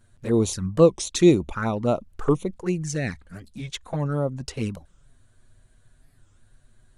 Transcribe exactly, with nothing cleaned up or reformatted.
There was some books, too, piled up perfectly exact on each corner of the table.